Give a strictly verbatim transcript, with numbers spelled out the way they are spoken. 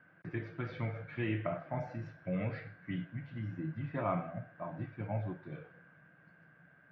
Cette expression fut créée par Francis Ponge puis utilisée différemment par différents auteurs.